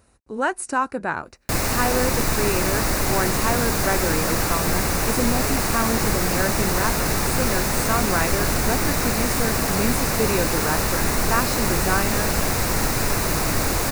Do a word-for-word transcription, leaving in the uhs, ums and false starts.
Let's talk about Tyler, the Creator, born Tyler Gregory O'Connor, is a multi-talented American rapper, singer, songwriter, record producer, music video director, fashion designer,